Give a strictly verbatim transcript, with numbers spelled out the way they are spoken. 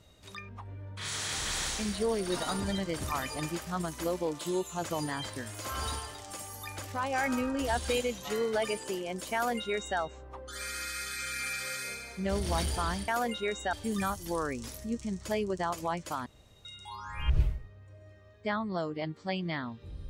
Enjoy with unlimited art and become a global Jewel puzzle master. Try our newly updated Jewel Legacy and challenge yourself. No Wi-Fi? Challenge yourself. Do not worry, you can play without Wi-Fi. Download and play now.